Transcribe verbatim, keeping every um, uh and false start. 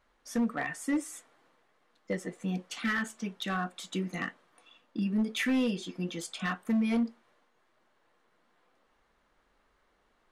some grasses. Does a fantastic job to do that. Even the trees, you can just tap them in.